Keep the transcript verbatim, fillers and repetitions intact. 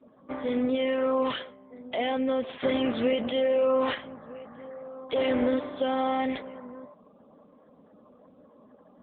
And you, and the things we do in the sun.